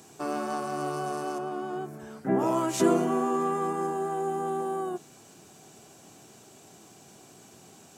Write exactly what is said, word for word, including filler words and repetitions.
wash over.